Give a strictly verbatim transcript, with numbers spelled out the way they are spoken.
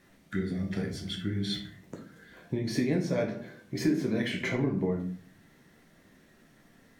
Goes on tight, some screws. And you can see inside, you can see there's an extra trumpeting board.